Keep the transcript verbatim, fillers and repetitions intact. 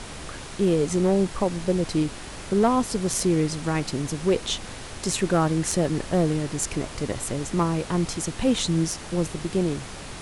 is, in all probability, the last of a series of writings of which, disregarding certain earlier disconnected essays, my Anticipations was the beginning.